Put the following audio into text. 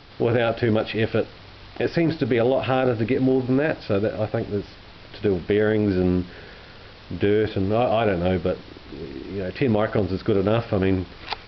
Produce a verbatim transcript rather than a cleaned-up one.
without too much effort. It seems to be a lot harder to get more than that, so that I think that's to do with bearings and dirt, and I, I don't know, but you know, ten microns is good enough. I mean,